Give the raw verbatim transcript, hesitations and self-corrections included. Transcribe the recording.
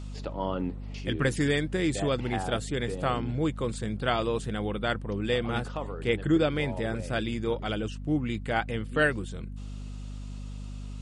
El presidente y su administración están muy concentrados en abordar problemas que crudamente han salido a la luz pública en Ferguson.